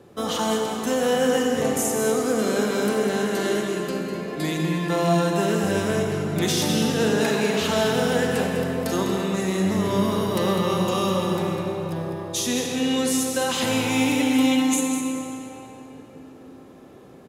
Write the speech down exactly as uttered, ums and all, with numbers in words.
شيء مستحيل